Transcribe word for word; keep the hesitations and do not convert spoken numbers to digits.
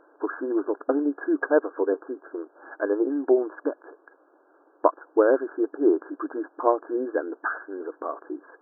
for she was not only too clever for their teaching and an inborn sceptic, but wherever she appeared she produced parties and the passions of parties.